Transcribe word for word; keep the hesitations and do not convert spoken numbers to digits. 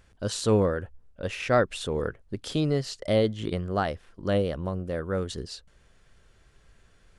A sword, a sharp sword, the keenest edge in life lay among their roses.